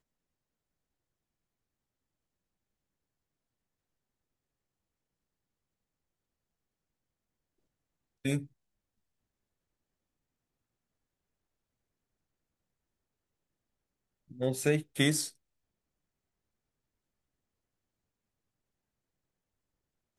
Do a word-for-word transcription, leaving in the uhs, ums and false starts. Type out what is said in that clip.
Sim. Não sei que isso.